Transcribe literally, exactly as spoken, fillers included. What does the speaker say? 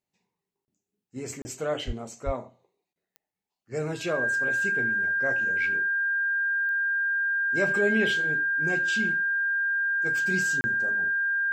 Если страшен оскал, для начала спроси-ка меня, как я жил. Я в кромешной ночи, как в трясине тонул.